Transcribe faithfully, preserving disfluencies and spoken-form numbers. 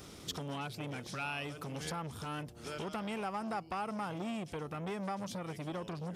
como Ashley McBryde, como Sam Hunt, o también la banda Parma Lee, pero también vamos a recibir a otros muchos